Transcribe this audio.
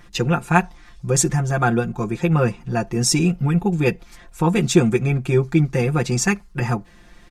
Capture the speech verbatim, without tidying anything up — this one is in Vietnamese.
chống lạm phát, với sự tham gia bàn luận của vị khách mời là tiến sĩ Nguyễn Quốc Việt, Phó Viện trưởng Viện Nghiên cứu Kinh tế và Chính sách, Đại học